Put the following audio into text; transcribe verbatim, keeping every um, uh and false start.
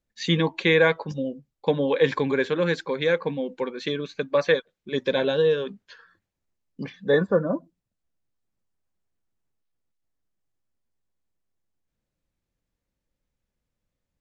sino que era como, como el Congreso los escogía, como por decir, usted va a ser literal a dedo. Ush, denso, ¿no?